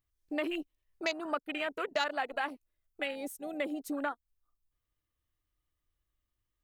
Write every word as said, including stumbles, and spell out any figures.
ਨਹੀਂ! ਮੈਨੂੰ ਮੱਕੜੀਆਂ ਤੋਂ ਡਰ ਲੱਗਦਾ ਹੈ। ਮੈਂ ਇਸ ਨੂੰ ਨਹੀਂ ਛੂਹਣਾ।